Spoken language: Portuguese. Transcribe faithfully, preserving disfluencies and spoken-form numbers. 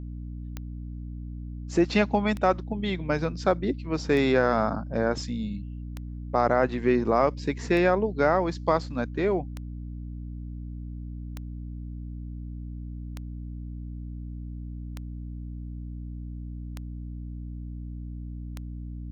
Você tinha comentado comigo, mas eu não sabia que você ia, é, assim, parar de vez lá. Eu pensei que você ia alugar, o espaço não é teu?